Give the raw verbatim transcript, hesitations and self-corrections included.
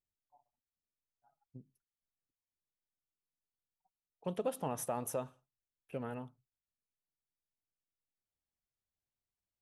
Quanto costa una stanza? Più o meno.